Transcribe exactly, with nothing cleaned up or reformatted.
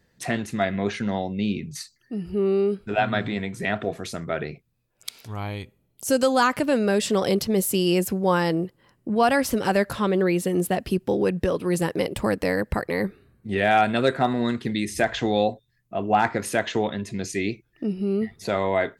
tend to my emotional needs. Mm-hmm. So that might be an example for somebody. Right. So the lack of emotional intimacy is one. What are some other common reasons that people would build resentment toward their partner? Yeah, another common one can be sexual, a lack of sexual intimacy. Mm-hmm. So I,